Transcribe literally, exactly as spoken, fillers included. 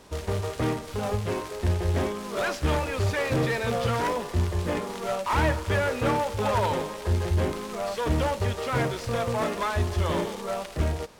Listen to you say, Jen and Joe, I fear no foe, so don't you try to step on my toe.